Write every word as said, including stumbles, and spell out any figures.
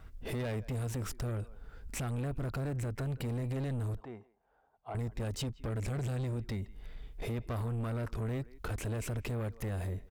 हे ऐतिहासिक स्थळ चांगल्या प्रकारे जतन केले गेले नव्हते आणि त्याची पडझड झाली होती हे पाहून मला थोडे खचल्यासारखे वाटते आहे.